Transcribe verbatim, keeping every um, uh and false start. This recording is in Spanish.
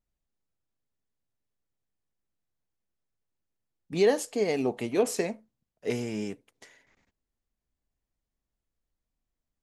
Vieras que lo que yo sé, eh,